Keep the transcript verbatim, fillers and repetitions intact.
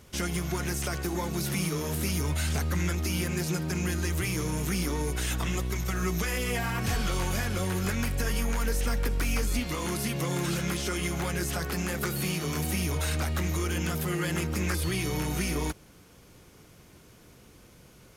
Show you what it's like to always feel, feel like I'm empty and there's nothing really real, real. I'm looking for a way out, hello, hello. Let me tell you what it's like to be a zero, zero. Let me show you what it's like to never feel, feel like I'm good enough for anything that's real, real.